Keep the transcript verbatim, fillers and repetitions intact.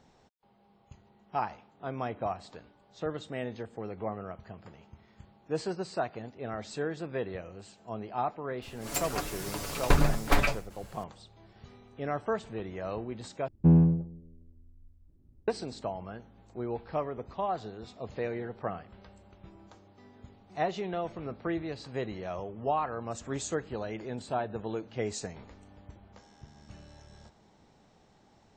Hi, I'm Mike Austin, Service Manager for the Gorman-Rupp Company. This is the second in our series of videos on the operation and troubleshooting of self-draining centrifugal pumps. In our first video, we discussed this installment, we will cover the causes of failure to prime. As you know from the previous video, water must recirculate inside the volute casing.